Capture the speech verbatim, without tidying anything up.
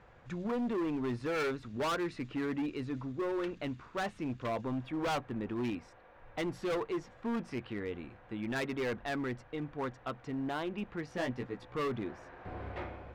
Dwindling reserves, water security is a growing and pressing problem throughout the Middle East. And so is food security. The United Arab Emirates imports up to ninety percent of its produce.